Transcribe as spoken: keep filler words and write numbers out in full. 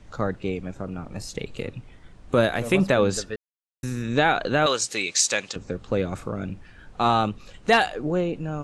card game, if I'm not mistaken. But I think that was that that was the extent of their playoff run. Um, that wait no.